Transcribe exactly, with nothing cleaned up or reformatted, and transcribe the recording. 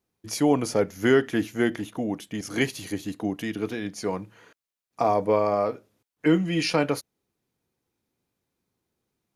Edition ist halt wirklich, wirklich gut. Die ist richtig, richtig gut, die dritte Edition. Aber irgendwie scheint das